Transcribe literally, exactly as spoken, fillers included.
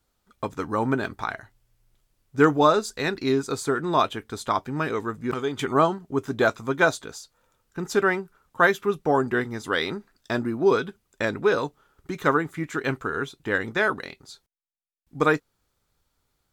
of the Roman Empire. There was and is a certain logic to stopping my overview of ancient Rome with the death of Augustus, considering Christ was born during his reign, and we would, and will, be covering future emperors during their reigns. But I